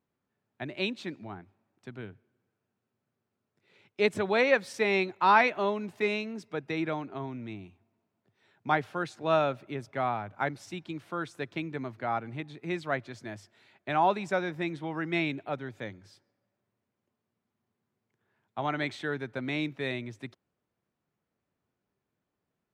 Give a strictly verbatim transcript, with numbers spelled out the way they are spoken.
an ancient one to boot. It's a way of saying, I own things, but they don't own me. My first love is God. I'm seeking first the kingdom of God and His righteousness, and all these other things will remain other things. I want to make sure that the main thing is to